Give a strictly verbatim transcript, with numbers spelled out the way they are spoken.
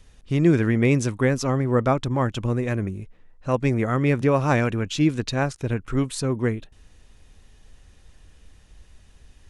He knew the remains of Grant's army were about to march upon the enemy, helping the Army of the Ohio to achieve the task that had proved so great.